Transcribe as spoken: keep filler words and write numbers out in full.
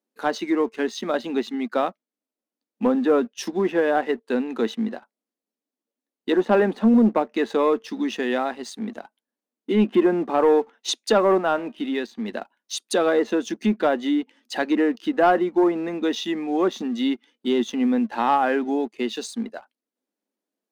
가시기로 결심하신 것입니까? 먼저 죽으셔야 했던 것입니다. 예루살렘 성문 밖에서 죽으셔야 했습니다. 이 길은 바로 십자가로 난 길이었습니다. 십자가에서 죽기까지 자기를 기다리고 있는 것이 무엇인지 예수님은 다 알고 계셨습니다.